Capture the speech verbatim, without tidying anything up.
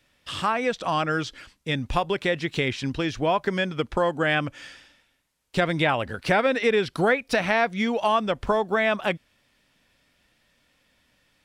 highest honors in public education. Please welcome into the program Kevin Gallagher. Kevin, it is great to have you on the program.